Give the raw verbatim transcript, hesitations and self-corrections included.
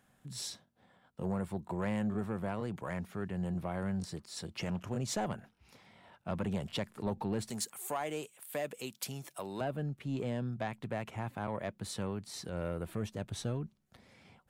the wonderful Grand River Valley, Brantford and environs, it's uh, Channel twenty-seven. Uh, but again, check the local listings. Friday, February eighteenth, eleven p.m., back-to-back half-hour episodes. Uh, the first episode